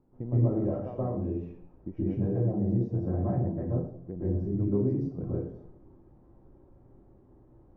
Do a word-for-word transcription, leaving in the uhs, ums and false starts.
Immer wieder erstaunlich, wie schnell der Minister seine Meinung ändert, wenn es ihn die Lobbyisten trifft.